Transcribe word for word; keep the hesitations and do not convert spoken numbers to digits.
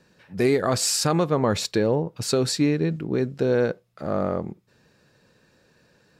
They are, some of them are still associated with the um,